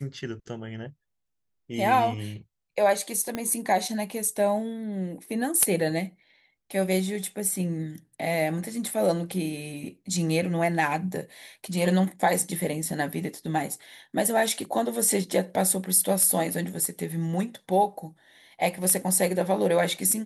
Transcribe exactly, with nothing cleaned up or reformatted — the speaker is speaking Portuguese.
sentido também, né? Real. E Eu acho que isso também se encaixa na questão financeira, né? Que eu vejo, tipo assim, é, muita gente falando que dinheiro não é nada, que dinheiro não faz diferença na vida e tudo mais. Mas eu acho que quando você já passou por situações onde você teve muito pouco, é que você consegue dar valor. Eu acho que isso